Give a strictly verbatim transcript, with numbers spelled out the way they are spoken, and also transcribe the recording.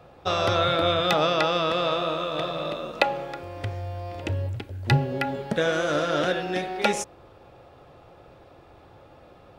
Coulter किस